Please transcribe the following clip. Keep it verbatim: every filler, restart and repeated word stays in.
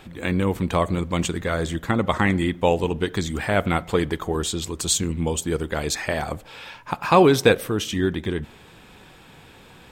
I know from talking to a bunch of the guys, you're kind of behind the eight ball a little bit because you have not played the courses. Let's assume most of the other guys have. How is that first year to get a